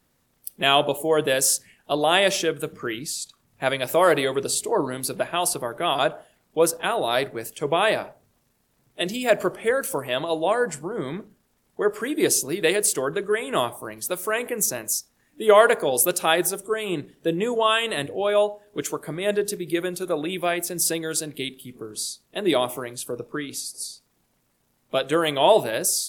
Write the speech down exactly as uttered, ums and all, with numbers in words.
Now, before this, Eliashib the priest, having authority over the storerooms of the house of our God, was allied with Tobiah. And he had prepared for him a large room where previously they had stored the grain offerings, the frankincense, the articles, the tithes of grain, the new wine and oil, which were commanded to be given to the Levites and singers and gatekeepers, and the offerings for the priests. But during all this,